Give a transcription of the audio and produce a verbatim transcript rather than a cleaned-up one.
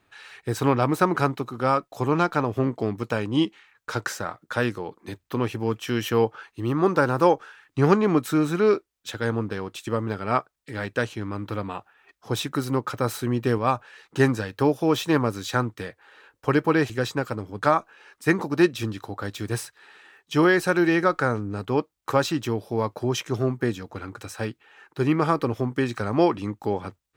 そのラムサム監督がコロナ禍の香港を舞台に格差、介護、ネットの誹謗中傷、移民問題など日本にも通ずる社会問題を散りばめながら描いたヒューマンドラマ星屑の片隅では現在東宝シネマズシャンテ、ポレポレ東中のほか全国で順次公開中です。上映される映画館など詳しい情報は公式ホームページをご覧ください。ドリームハートのホームページからもリンクを貼って